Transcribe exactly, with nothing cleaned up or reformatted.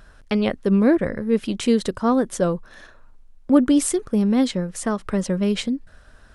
And yet the murder, if you choose to call it so, would be simply a measure of self-preservation.